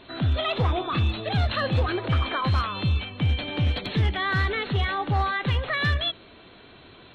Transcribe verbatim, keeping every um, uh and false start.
你来管我嘛？你让他做那个大刀吧。